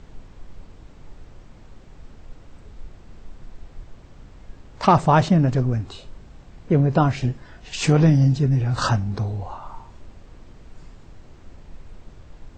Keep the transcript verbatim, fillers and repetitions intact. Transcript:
他发现了这个问题，因为当时学楞严经的人很多啊。